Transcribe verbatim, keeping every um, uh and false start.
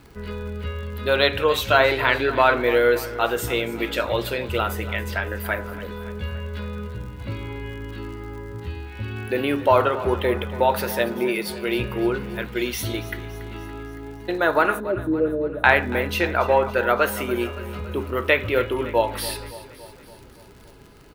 The retro style handlebar mirrors are the same, which are also in classic and standard five hundred. The new powder coated box assembly is pretty cool and pretty sleek. In my one of my videos, I had mentioned about the rubber seal to protect your toolbox.